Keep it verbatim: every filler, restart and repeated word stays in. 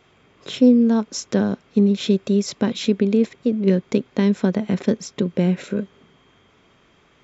Chin lauds the initiatives but she believes it will take time for the efforts to bear fruit